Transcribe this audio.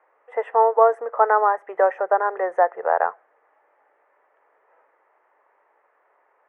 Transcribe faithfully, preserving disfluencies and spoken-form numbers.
چشمامو باز میکنم و از بیدار شدنم لذت میبرم.